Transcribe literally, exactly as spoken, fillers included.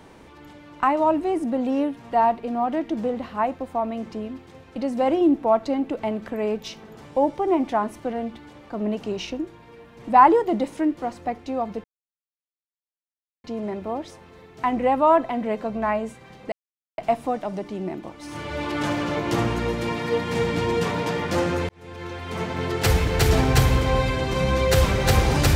I've always believed that in order to build a high-performing team, it is very important to encourage open and transparent communication, value the different perspective of the team members, and reward and recognize the effort of the team members.